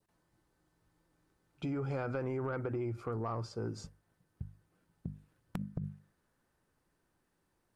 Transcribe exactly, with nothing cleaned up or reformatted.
Do you have any remedy for louses?